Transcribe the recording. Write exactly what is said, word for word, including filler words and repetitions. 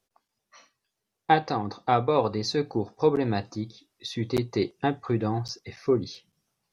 Attendre à bord des secours problématiques c'eût été imprudence et folie.